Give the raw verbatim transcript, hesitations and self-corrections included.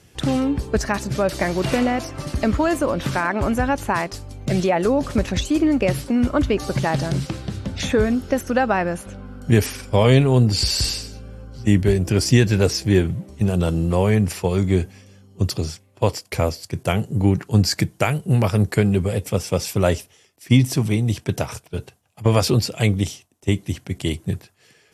Tum betrachtet Wolfgang Gutbillett Impulse und Fragen unserer Zeit im Dialog mit verschiedenen Gästen und Wegbegleitern. Schön, dass du dabei bist. Wir freuen uns, liebe Interessierte, dass wir in einer neuen Folge unseres Podcasts Gedankengut uns Gedanken machen können über etwas, was vielleicht viel zu wenig bedacht wird, aber was uns eigentlich täglich begegnet.